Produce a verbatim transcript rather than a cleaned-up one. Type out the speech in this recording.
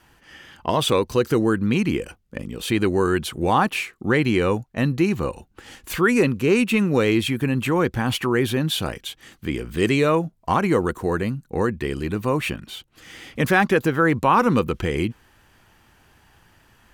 Also, click the word Media, and you'll see the words Watch, Radio, and Devo, three engaging ways you can enjoy Pastor Ray's insights via video, audio recording, or daily devotions. In fact, at the very bottom of the page,